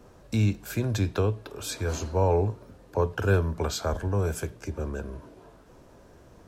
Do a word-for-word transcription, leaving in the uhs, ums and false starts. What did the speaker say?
I, fins i tot, si es vol, pot reemplaçar-lo efectivament.